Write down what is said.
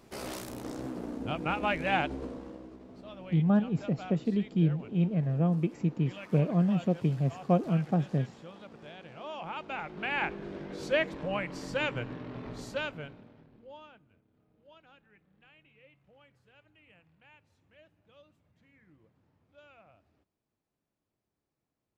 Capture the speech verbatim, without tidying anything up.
No, not like that. Demand is especially keen in and around big cities where online shopping has caught on fastest. Oh, how about Matt? six point seven seven one. one ninety-eight point seven zero, and Matt Smith goes to the